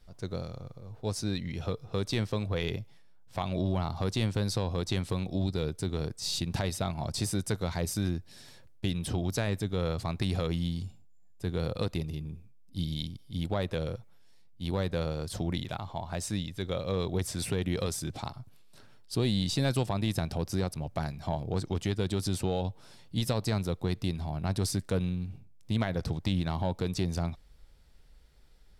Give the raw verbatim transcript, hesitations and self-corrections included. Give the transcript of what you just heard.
这个或是与合合建分回房屋啦、合建分售、合建分屋的这个形态上哦，其实这个还是摒除在这个房地合一这个 二点零 以以外的以外的处理啦，哈，还是以这个二维持税率 百分之二十。所以现在做房地产投资要怎么办？哈，我我觉得就是说，依照这样子的规定哈，那就是跟你买的土地，然后跟建商